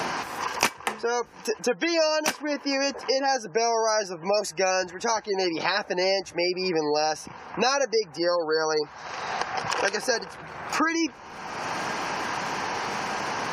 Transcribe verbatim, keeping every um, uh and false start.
So, to be honest with you, it, it has a barrel rise of most guns. We're talking maybe half an inch, maybe even less. Not a big deal, really. Like I said, it's pretty